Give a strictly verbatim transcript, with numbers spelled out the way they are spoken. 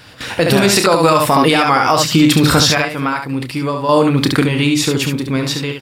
En toen ja, wist ik ook wel van, ja, maar als ik hier iets moet gaan schrijven en maken, moet ik hier wel wonen, moet ik kunnen researchen, moet ik mensen leren